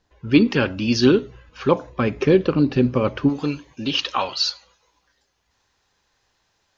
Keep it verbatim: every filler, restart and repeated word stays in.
Winterdiesel flockt bei kälteren Temperaturen nicht aus.